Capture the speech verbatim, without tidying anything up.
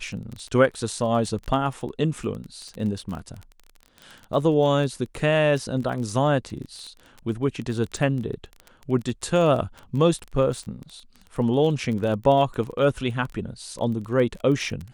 actions to exercise a powerful influence in this matter. Otherwise, the cares and anxieties with which it is attended would deter most persons from launching their bark of earthly happiness on the great ocean